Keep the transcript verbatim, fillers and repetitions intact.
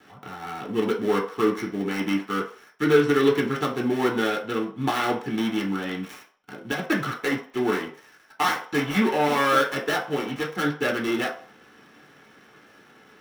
uh, a little bit more approachable maybe for, for those that are looking for something more in the, the mild to medium range. Uh, that's a great story. All right, so you are, at that point, you just turned seventy. That